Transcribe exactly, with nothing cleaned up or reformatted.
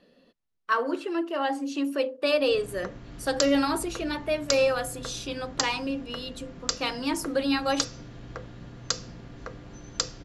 A última que eu assisti foi Teresa. Só que eu já não assisti na T V, eu assisti no Prime Video, porque a minha sobrinha gosta